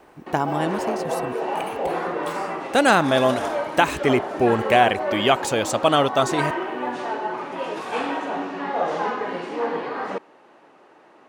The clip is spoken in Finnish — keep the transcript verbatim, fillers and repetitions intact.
Tämä maailma siis, jossa me eletään. Tänään meillä on tähtilippuun kääritty jakso, jossa paneudutaan siihen,